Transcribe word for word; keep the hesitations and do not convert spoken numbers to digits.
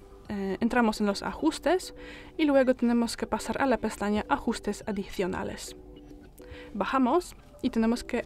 eh, entramos en los ajustes y luego tenemos que pasar a la pestaña Ajustes adicionales. Bajamos y tenemos que